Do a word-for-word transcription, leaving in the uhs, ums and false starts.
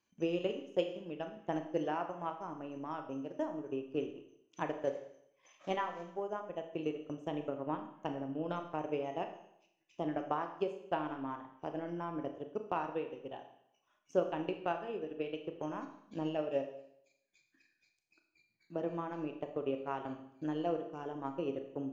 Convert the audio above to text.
வேலை செய்யும் இடம் தனக்கு லாபமாக அமையுமா அப்படிங்கிறது அவங்களுடைய கேள்வி. அடுத்தது, ஏன்னா ஒன்பதாம் இடத்தில் இருக்கும் சனி பகவான் தன்னோட மூணாம் பார்வையால தன்னோட பாக்கியஸ்தானமான பதினொன்னாம் இடத்திற்கு பார்வையிடுகிறார். ஸோ கண்டிப்பாக இவர் வேலைக்கு போனா நல்ல ஒரு வருமானம் ஈட்டக்கூடிய காலம், நல்ல ஒரு காலமாக இருக்கும்